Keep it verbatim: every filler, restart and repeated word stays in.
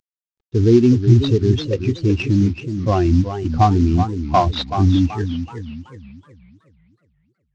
The rating considers education, crime, economy, cost, and leisure.